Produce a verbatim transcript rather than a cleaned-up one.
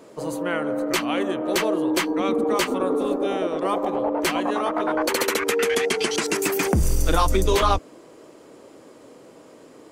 Со смеянието. Айде, по-бързо. Както казват французите, рапидо. Айде, рапидо. Рапидо, рап.